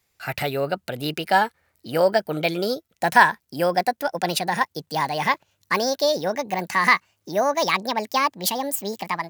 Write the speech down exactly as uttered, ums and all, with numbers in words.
हठयोगप्रदीपिका, योगकुण्डलिनी तथा योगतत्त्व उपनिषदः इत्यादयः अनेके योगग्रन्थाः योगयाज्ञवल्क्यात् विषयं स्वीकृतवन्तः।